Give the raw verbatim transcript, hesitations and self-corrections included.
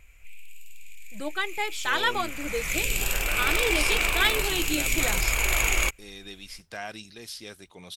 দোকানটায় তালা বন্ধ দেখে আমি রেগে কাঁই হয়ে গিয়েছিলাম. De visitar iglesias, de conocer